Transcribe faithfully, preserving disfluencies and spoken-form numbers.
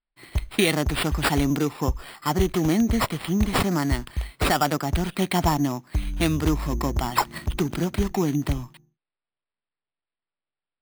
Cierra tus ojos al embrujo. Abre tu mente este fin de semana. Sábado catorce, Cabano. Embrujo Copas. Tu propio cuento.